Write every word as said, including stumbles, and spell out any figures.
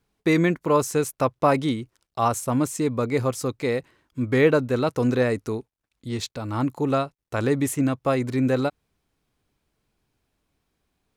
Payment process ತಪ್ಪಾಗಿ ಆ ಸಮಸ್ಯೆ ಬಗೆಹರ್ಸೋಕೆ ಬೇಡದ್ದೆಲ್ಲ ತೊಂದ್ರೆ ಆಯ್ತು. ಎಷ್ಟ್ ಅನಾನ್ಕೂಲ, ತಲೆಬಿಸಿನಪ್ಪ ಇದ್ರಿಂದೆಲ್ಲ.